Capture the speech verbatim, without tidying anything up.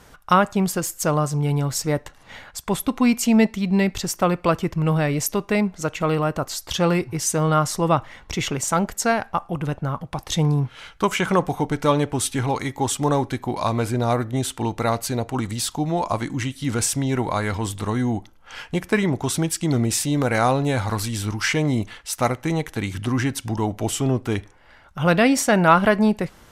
A tím se zcela změnil svět. S postupujícími týdny přestaly platit mnohé jistoty, začaly létat střely i silná slova. Přišly sankce a odvetná opatření. To všechno pochopitelně postihlo i kosmonautiku a mezinárodní spolupráci na poli výzkumu a využití vesmíru a jeho zdrojů. Některým kosmickým misím reálně hrozí zrušení, starty některých družic budou posunuty. Hledají se náhradní technologie.